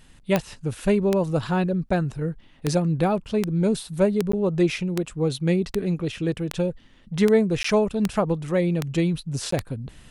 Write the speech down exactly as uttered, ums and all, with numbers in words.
Yet the fable of the Highland Panther is undoubtedly the most valuable addition which was made to English literature during the short and troubled reign of James the Second.